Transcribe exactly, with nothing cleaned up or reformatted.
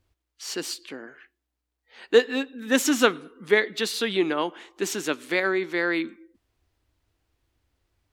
sister. This is a very, just so you know, this is a very, very